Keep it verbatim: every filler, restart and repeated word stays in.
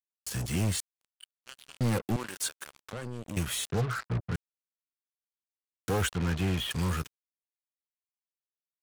содействие улицы компании и все, что то, что, надеюсь, может